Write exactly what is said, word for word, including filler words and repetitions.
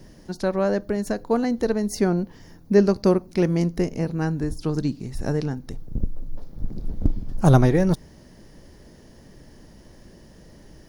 Nuestra rueda de prensa con la intervención del doctor Clemente Hernández Rodríguez. Adelante. A la mayoría de nosotros